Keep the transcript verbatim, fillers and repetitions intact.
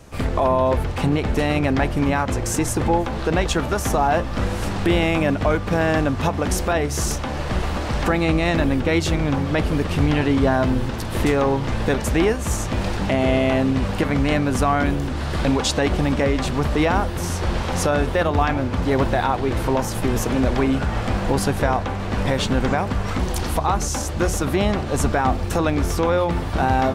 of connecting and making the arts accessible. The nature of this site, being an open and public space, bringing in and engaging and making the community um, feel that it's theirs, and giving them a zone in which they can engage with the arts. So that alignment, yeah, with that Art Week philosophy was something that we also felt passionate about. For us, this event is about tilling the soil, uh,